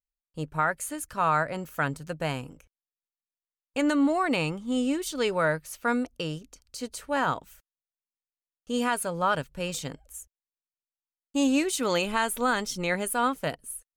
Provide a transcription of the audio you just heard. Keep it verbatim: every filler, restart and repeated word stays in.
He parks his car in front of the bank. In the morning, he usually works from eight to twelve. He has a lot of patience. He usually has lunch near his office.